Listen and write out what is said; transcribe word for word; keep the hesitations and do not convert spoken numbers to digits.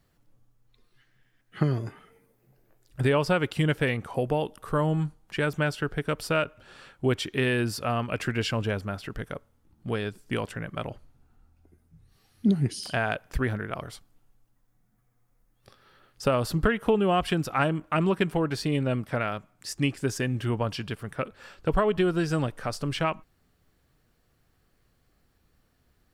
Huh. They also have a Cuneife and Cobalt Chrome Jazzmaster pickup set, which is um, a traditional Jazzmaster pickup with the alternate metal. Nice. At three hundred dollars. So some pretty cool new options. I'm I'm looking forward to seeing them kind of sneak this into a bunch of different... Co- They'll probably do these in like custom shop.